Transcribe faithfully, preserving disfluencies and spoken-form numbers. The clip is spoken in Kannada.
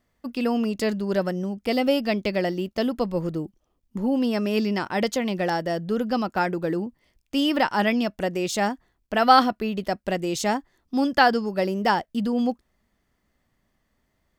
ಕಿಲೋಮೀಟರ್ ದೂರವನ್ನು ಕೆಲವೇ ಗಂಟೆಗಳಲ್ಲಿ ತಲುಪಬಹುದು. ಭೂಮಿಯ ಮೇಲಿನ ಅಡಚಣೆಗಳಾದ ದುರ್ಗಮ ಕಾಡುಗಳು, ತೀವ್ರ ಅರಣ್ಯ ಪ್ರದೇಶ, ಪ್ರವಾಹ ಪೀಡಿತ ಪ್ರದೇಶ ಮುಂತಾದುವುಗಳಿಂದ ಇದು ಮುಕ್ತ